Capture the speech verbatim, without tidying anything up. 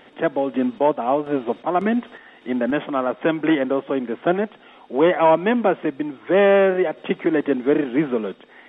tabled in both houses of Parliament, in the National Assembly and also in the Senate, where our members have been very articulate and very resolute